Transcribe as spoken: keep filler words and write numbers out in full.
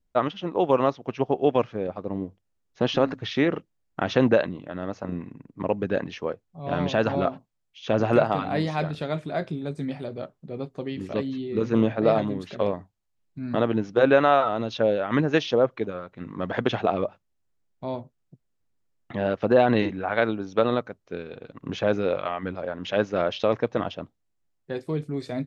لا مش عشان الاوفر، انا اصلا ما كنتش باخد اوفر في حضرموت، بس انا اشتغلت مم. كاشير عشان دقني انا مثلا مربي دقني شويه، يعني مش اه عايز احلقها، اه. مش عايز احلقها يمكن على اي الموس حد يعني. شغال في الاكل لازم يحلق ده ده ده الطبيعي في بالظبط اي لازم اي يحلقها حد يمسك موس اكل. اه. امم. انا بالنسبه لي انا انا شا... عاملها زي الشباب كده، لكن ما بحبش احلقها بقى. اه. آه، فده يعني الحاجه اللي بالنسبه لي انا كانت آه، مش عايز اعملها، يعني مش عايز اشتغل كابتن عشان. كانت فوق الفلوس يعني.